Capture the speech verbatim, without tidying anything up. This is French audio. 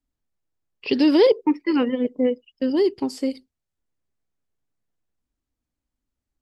Tu devrais y penser, la vérité. Tu devrais y penser.